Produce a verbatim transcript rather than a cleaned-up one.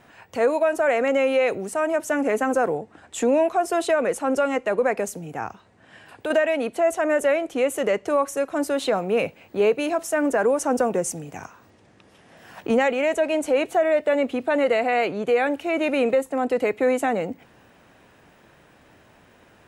대우건설 엠 앤 에이의 우선 협상 대상자로 중흥 컨소시엄을 선정했다고 밝혔습니다. 또 다른 입찰 참여자인 디 에스 네트워크스 컨소시엄이 예비 협상자로 선정됐습니다. 이날 이례적인 재입찰을 했다는 비판에 대해 이대현 케이디비 인베스트먼트 대표이사는